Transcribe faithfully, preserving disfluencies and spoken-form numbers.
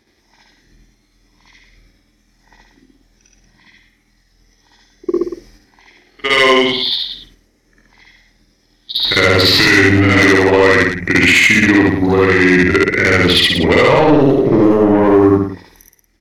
Those sensing like the shield blade as well, or